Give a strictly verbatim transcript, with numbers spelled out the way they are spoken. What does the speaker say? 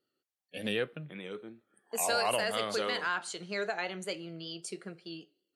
In the open? In the open. So oh, it says equipment so, option. Here are the items that you need to compete